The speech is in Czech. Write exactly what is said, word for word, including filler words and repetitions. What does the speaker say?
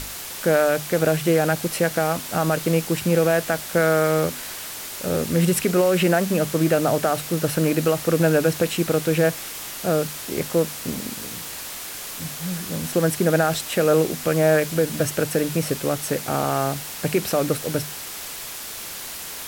k, ke vraždě Jana Kuciaka a Martiny Kušnírové, tak mi vždycky bylo žinantní odpovídat na otázku, zda jsem někdy byla v podobném nebezpečí, protože jako slovenský novinář čelil úplně jakoby bezprecedentní situaci a taky psal dost o bez,